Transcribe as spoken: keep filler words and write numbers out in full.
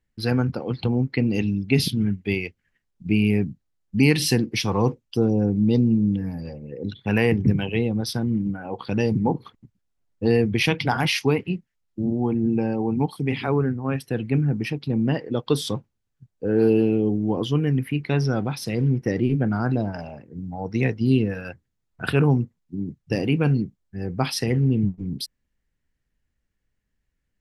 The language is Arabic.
زي ما انت قلت ممكن الجسم بي بي بيرسل إشارات آه، من آه، الخلايا الدماغية مثلا أو خلايا المخ آه، بشكل عشوائي، وال- والمخ بيحاول إن هو يسترجمها بشكل ما إلى قصة. آه، وأظن إن في كذا بحث علمي تقريبا على المواضيع دي، آه، آخرهم تقريبا آه، بحث علمي